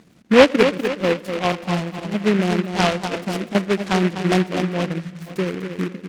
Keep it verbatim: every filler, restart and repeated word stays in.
Nor could it be supposed to all kinds, every man's powers to attain every kind of mental and moral experience.